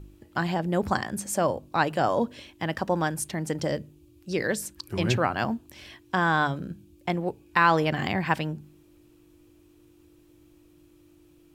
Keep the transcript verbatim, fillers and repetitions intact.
I have no plans. So I go, and a couple months turns into years oh, in right. Toronto. Um, and Allie and I are having